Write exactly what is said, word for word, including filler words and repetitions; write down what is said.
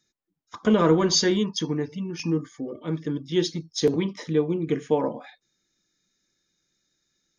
Teqqen ɣer wansayen d tegnatin n usnulfu am tmedyazt i d-ttawint tlawin deg lfuruḥ.